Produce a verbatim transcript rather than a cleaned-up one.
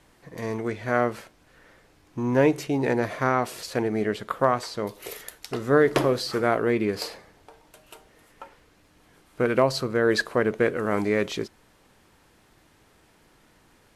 and we have nineteen and a half centimeters across, so we're very close to that radius. But it also varies quite a bit around the edges.